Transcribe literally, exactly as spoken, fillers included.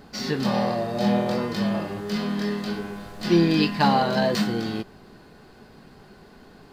tomorrow because he